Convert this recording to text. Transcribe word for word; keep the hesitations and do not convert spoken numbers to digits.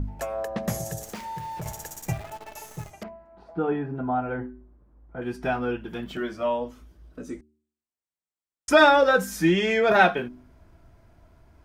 Still using the monitor. I just downloaded DaVinci Resolve. Let's see. So let's see what happened.